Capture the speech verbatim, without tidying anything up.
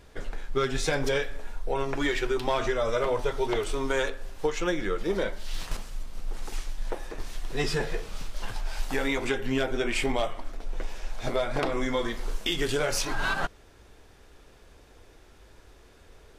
Böylece sen de onun bu yaşadığı maceralara ortak oluyorsun ve hoşuna gidiyor değil mi? Neyse, yarın yapacak dünya kadar işim var. Hemen hemen uyumalıyım. İyi geceler.